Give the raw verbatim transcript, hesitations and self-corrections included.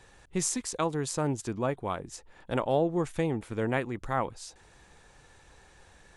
His six elder sons did likewise, and all were famed for their knightly prowess.